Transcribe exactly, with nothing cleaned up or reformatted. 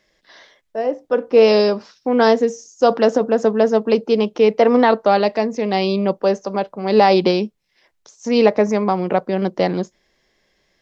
¿Sabes? Porque uf, una vez es sopla, sopla, sopla, sopla y tiene que terminar toda la canción ahí, no puedes tomar como el aire. Si la canción va muy rápido, no te dan los